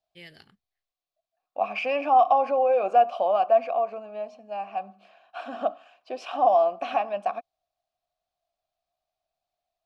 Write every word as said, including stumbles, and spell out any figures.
业的。哇，实际上澳洲我也有在投了，但是澳洲那边现在还就像往大海里面砸